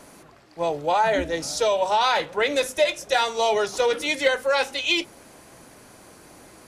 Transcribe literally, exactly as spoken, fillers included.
Well, why are they so high? Bring the stakes down lower so it's easier for us to eat.